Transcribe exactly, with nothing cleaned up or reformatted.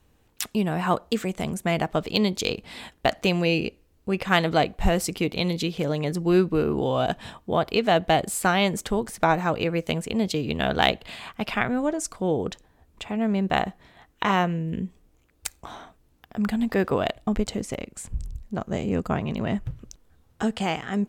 you know, how everything's made up of energy, but then we we kind of like persecute energy healing as woo-woo or whatever, but science talks about how everything's energy, you know, like, I can't remember what it's called. I'm trying to remember. Um, I'm going to Google it. I'll be two secs. Not that you're going anywhere. Okay, I'm